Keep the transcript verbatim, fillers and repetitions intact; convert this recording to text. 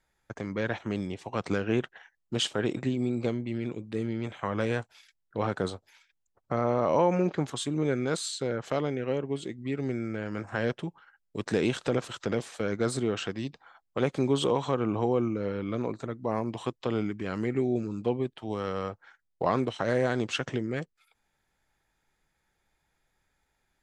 امبارح مني فقط لا غير. مش فارق لي مين جنبي، مين قدامي، مين حواليا، وهكذا. فا اه ممكن فصيل من الناس آه، فعلا يغير جزء كبير من آه، من حياته، وتلاقيه اختلف اختلاف آه، جذري وشديد. ولكن جزء آخر اللي هو ال- اللي أنا قلت لك بقى عنده خطة للي بيعمله، منضبط و... وعنده حياة يعني بشكل ما.